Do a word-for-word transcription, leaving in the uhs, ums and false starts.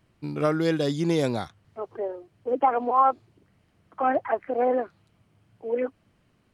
Ralwelda Yineanga. Okay. We talk more called Asrela. We